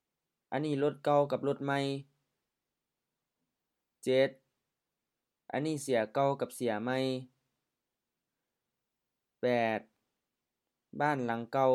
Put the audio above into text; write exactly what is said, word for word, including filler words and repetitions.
อันนี้รถเก่ากับรถใหม่ เจ็ด อันนี้เสียเก่ากับเสียใหม่ แปด บ้านหลังเก่า